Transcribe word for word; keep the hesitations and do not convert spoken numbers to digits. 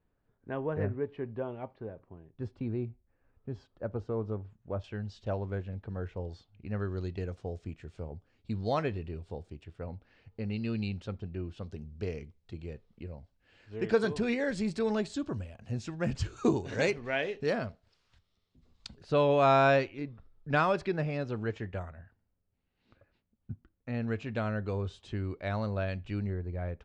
Now, what yeah. had Richard done up to that point? Just T V. Just episodes of westerns, television, commercials. He never really did a full feature film. He wanted to do a full feature film, and he knew he needed something to do something big to get, you know. Very because cool. in two years, he's doing like Superman and Superman two, right? Right. Yeah. So uh, it, now it's in the hands of Richard Donner. And Richard Donner goes to Alan Ladd Junior, the guy at